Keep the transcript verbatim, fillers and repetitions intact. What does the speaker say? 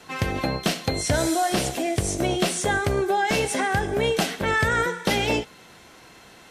Some boys kiss me, some boys hug me, I think.